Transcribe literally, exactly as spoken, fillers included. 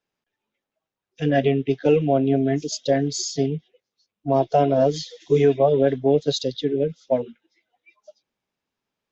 An identical monument stands in Matanas, Cuba, where both statues were found.